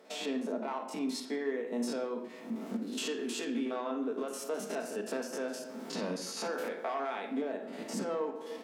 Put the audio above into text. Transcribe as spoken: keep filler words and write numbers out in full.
questions about team spirit, and so should it should be on, but let's let's test it. Test, test, test. Perfect. All right, good. So